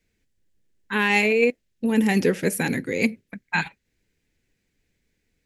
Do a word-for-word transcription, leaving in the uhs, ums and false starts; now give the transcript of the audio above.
I one hundred percent agree with that.